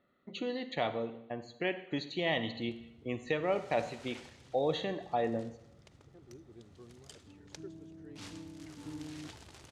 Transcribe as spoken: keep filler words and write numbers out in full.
eventually traveled and spread Christianity in several Pacific Ocean islands.